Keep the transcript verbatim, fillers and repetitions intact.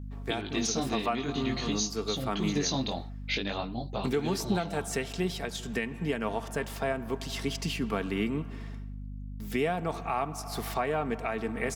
Wir descendent des mélodies du Christ sont tous descendants, généralement par Und wir mussten dann tatsächlich als Studenten, die eine Hochzeit feiern, wirklich richtig überlegen, wer noch abends zur Feier mit all dem Essen